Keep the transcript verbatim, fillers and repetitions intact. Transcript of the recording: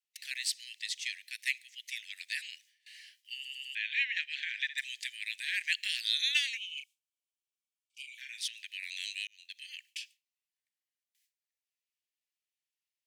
karismatisk kyrka. Tänk att få tillhöra den. Halleluja, vad härligt det måste vara där med alla lov. I Herrens underbara namn, var underbart.